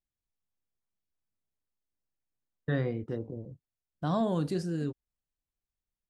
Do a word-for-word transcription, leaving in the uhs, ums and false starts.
对对对，然后就是